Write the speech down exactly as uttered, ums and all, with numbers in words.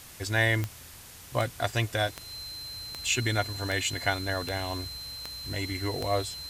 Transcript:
his name, but I think that should be enough information to kind of narrow down maybe who it was.